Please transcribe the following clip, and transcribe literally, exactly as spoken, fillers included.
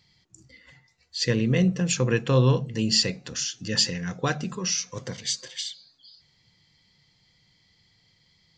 Se alimentan sobre todo de insectos, ya sean acuáticos o terrestres.